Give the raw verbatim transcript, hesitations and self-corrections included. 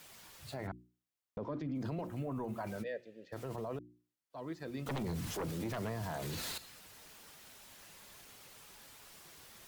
ใช่ครับแล้วก็จริงๆทั้งหมดทั้งมวลรวมกันแล้วเนี่ยจริงๆเชฟเป็นคนเล่าเรื่อง storytelling ก็เป็นส่วนหนึ่งที่ทำให้อาหาร